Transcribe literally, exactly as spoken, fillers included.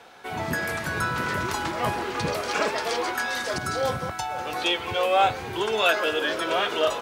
Don't even know what blue light feather is, you might blow.